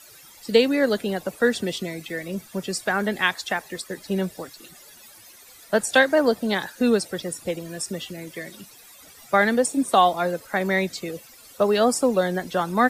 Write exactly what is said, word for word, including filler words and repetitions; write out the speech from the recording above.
Today we are looking at the first missionary journey, which is found in Acts chapters thirteen and fourteen. Let's start by looking at who is participating in this missionary journey. Barnabas and Saul are the primary two, but we also learn that John Mark